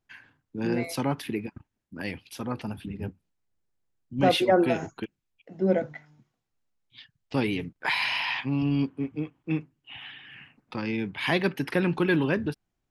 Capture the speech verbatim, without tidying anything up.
آه، ماشي. اتسرعت في الإجابة. أيوه اتسرعت أنا في الإجابة. طب ماشي أوكي يلا، أوكي. دورك. طيب. م- م- م- م. طيب حاجة بتتكلم كل اللغات بس